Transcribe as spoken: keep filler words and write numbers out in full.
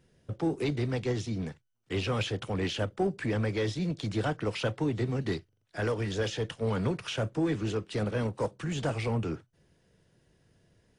chapeaux et des magazines. Les gens achèteront les chapeaux, puis un magazine qui dira que leur chapeau est démodé. Alors ils achèteront un autre chapeau et vous obtiendrez encore plus d'argent d'eux.